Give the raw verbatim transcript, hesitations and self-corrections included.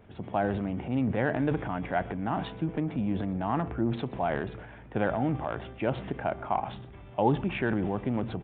Suppliers maintaining their end of the contract and not stooping to using non-approved suppliers to their own parts just to cut costs. Always be sure to be working with suppliers